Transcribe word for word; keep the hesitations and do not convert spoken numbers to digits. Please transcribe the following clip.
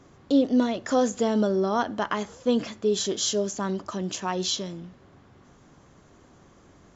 It might cost them a lot, but I think they should show some contrition.